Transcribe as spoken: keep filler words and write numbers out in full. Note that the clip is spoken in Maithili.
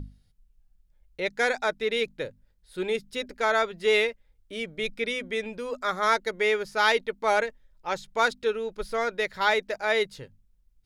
एकर अतिरिक्त, सुनिश्चित करब जे ई बिक्री बिन्दु अहाँक वेबसाइटपर स्पष्ट रूपसँ देखाइत अछि।